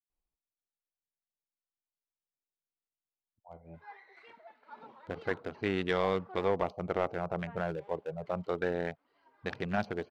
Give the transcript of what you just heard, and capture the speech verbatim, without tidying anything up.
Muy bien. Perfecto, sí, yo todo bastante relacionado también con el deporte, no tanto de, de gimnasio, que